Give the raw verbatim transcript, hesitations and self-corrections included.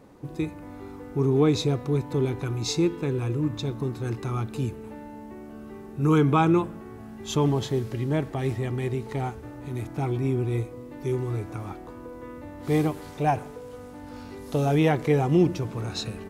Uruguay se ha puesto la camiseta en la lucha contra el tabaquismo. No en vano, somos el primer país de América en estar libre de humo de tabaco. Pero, claro, todavía queda mucho por hacer.